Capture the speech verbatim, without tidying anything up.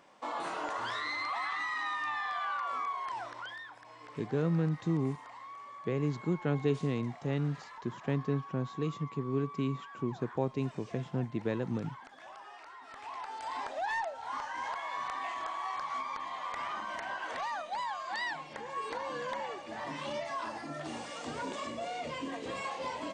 The government too values good translation and intends to strengthen translation capabilities through supporting professional development.